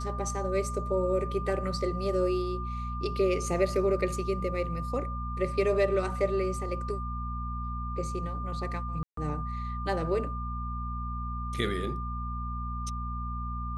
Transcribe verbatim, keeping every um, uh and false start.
ha pasado esto por quitarnos el miedo y, y que saber seguro que el siguiente va a ir mejor. Prefiero verlo, hacerle esa lectura, que si no, no sacamos nada, nada bueno. Qué bien.